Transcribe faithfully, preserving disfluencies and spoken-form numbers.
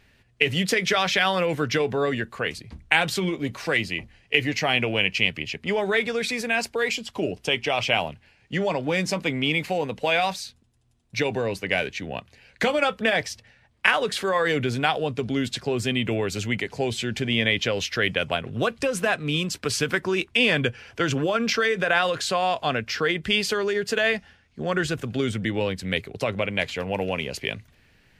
If you take Josh Allen over Joe Burrow, you're crazy. Absolutely crazy if you're trying to win a championship. You want regular season aspirations? Cool. Take Josh Allen. You want to win something meaningful in the playoffs? Joe Burrow's the guy that you want. Coming up next, Alex Ferrario does not want the Blues to close any doors as we get closer to the N H L's trade deadline. What does that mean specifically? And there's one trade that Alex saw on a trade piece earlier today. He wonders if the Blues would be willing to make it. We'll talk about it next year on one oh one E S P N.